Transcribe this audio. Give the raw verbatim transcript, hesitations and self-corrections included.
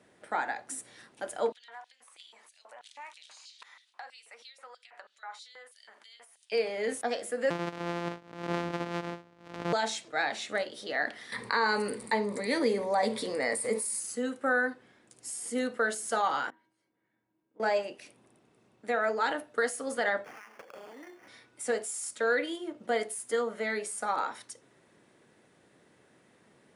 products. Let's open it up and see. Let's open up the package. Okay, so here's a look at the brushes. This is, okay, so this blush brush right here. Um, I'm really liking this. It's super, super soft. Like, there are a lot of bristles that are in, so it's sturdy, but it's still very soft.